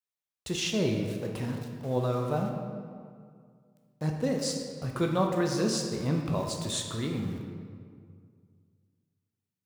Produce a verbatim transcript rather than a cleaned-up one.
to shave the cat all over. At this, I could not resist the impulse to scream.